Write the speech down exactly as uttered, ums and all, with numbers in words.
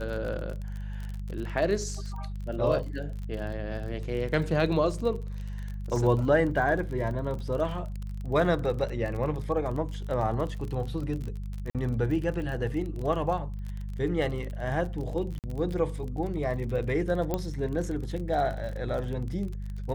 آه الحارس، اللي هو اه ايه ده، هي هي كان في هجمه اصلا بس. والله انت عارف يعني انا بصراحه وانا ب... ب- يعني وانا بتفرج على الماتش على الماتش كنت مبسوط جدا ان مبابي جاب الهدفين ورا بعض. فاهمني يعني هات وخد واضرب في الجون. يعني ب- بقيت انا باصص للناس اللي بتشجع الارجنتين